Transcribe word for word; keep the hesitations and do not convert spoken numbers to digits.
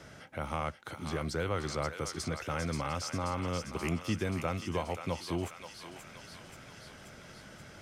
Herr Haag, Sie haben selber gesagt, das ist eine kleine Maßnahme. Bringt die denn dann überhaupt noch so